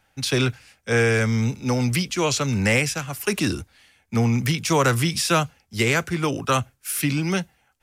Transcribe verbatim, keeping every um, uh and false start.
til øh, nogle videoer, som NASA har frigivet. Nogle videoer, der viser jægerpiloter filme